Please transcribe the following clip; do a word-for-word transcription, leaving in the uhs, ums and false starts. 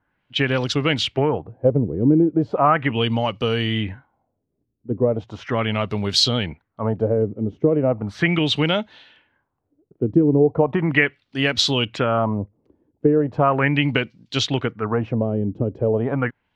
Jed Alex, we've been spoiled, haven't we? I mean, this arguably might be the greatest Australian Open we've seen. I mean, to have an Australian Open singles winner, the Dylan Alcott didn't get the absolute um, fairy tale ending, but just look at the resume in totality and the